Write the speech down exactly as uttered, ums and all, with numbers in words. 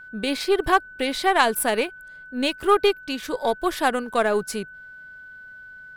বেশিরভাগ pressure আলসারে necrotic tissue অপসারণ করা উচিত।